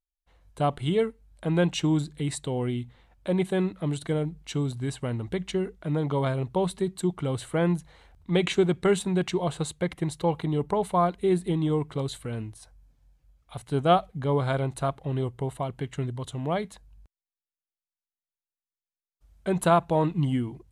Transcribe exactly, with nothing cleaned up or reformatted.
Tap here and then choose a story, anything. I'm just gonna choose this random picture and then go ahead and post it to close friends. Make sure the person that you are suspecting stalking your profile is in your close friends. After that, go ahead and tap on your profile picture in the bottom right and tap on new.